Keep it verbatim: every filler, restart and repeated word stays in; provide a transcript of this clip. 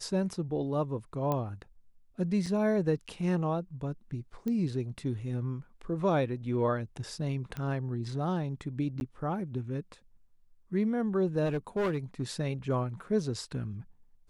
sensible love of God, a desire that cannot but be pleasing to Him, provided you are at the same time resigned to be deprived of it, remember that according to Saint John Chrysostom,